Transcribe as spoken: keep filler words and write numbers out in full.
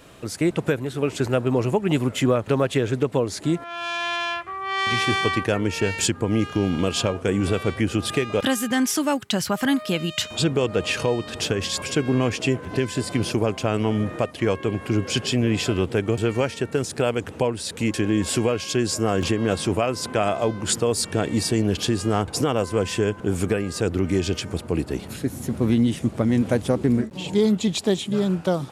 to pewnie Suwalszczyzna by może w ogóle nie wróciła do macierzy, do Polski. Dzisiaj spotykamy się przy pomniku marszałka Józefa Piłsudskiego. Prezydent Suwałk Czesław Rękiewicz. Żeby oddać hołd, cześć, w szczególności tym wszystkim Suwalczanom, patriotom, którzy przyczynili się do tego, że właśnie ten skrawek polski, czyli Suwalszczyzna, ziemia suwalska, augustowska i Sejneszczyzna znalazła się w granicach drugiej Rzeczypospolitej. Wszyscy powinniśmy pamiętać o tym. Święcić te święta.